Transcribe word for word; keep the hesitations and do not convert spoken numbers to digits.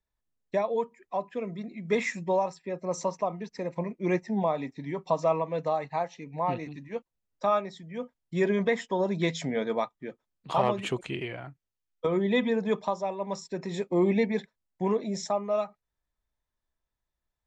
Ya o atıyorum bin beş yüz dolar fiyatına satılan bir telefonun üretim maliyeti diyor. Pazarlamaya dahil her şey Hı hı. maliyeti diyor. Tanesi diyor yirmi beş doları geçmiyor diyor bak diyor. Ama Abi diyor, çok iyi ya. öyle bir diyor pazarlama strateji, öyle bir bunu insanlara